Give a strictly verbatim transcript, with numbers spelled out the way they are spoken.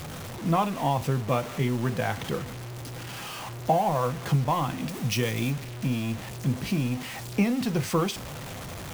not an author, but a redactor. R combined J, E, and P into the first